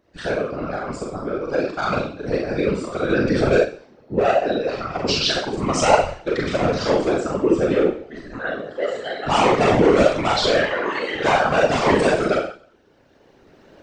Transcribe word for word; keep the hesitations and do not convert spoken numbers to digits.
خلال من يعمل صناعة وطريقة عمل هذه المستقلة للانتخابات واحنا مش نشاركوا في المسار لكن فما تخوف الانسان كل ثاني يوم. معروف نقول لكم عشان لا ما تخوف هذا